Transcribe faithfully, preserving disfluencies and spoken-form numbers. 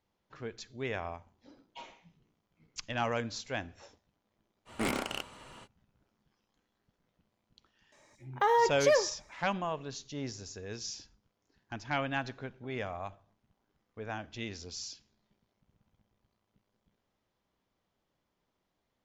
inadequate we are in our own strength. Uh, so it's how marvellous Jesus is and how inadequate we are without Jesus.